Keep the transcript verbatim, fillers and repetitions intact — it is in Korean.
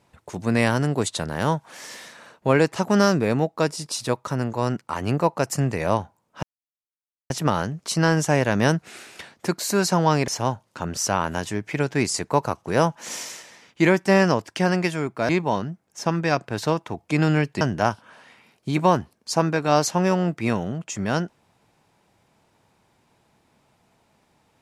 구분해야 하는 것이잖아요. 원래 타고난 외모까지 지적하는 건 아닌 것 같은데요. 하지만 친한 사이라면 특수 상황이라서 감싸 안아줄 필요도 있을 것 같고요. 이럴 땐 어떻게 하는 게 좋을까요? 일 번 선배 앞에서 도끼 눈을 뜨게 한다. 이 번 선배가 성형 비용 주면